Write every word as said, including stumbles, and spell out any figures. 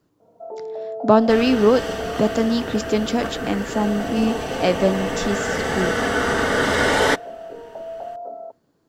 Boundary Road, Bethany Christian Church and San Yu Adventist School.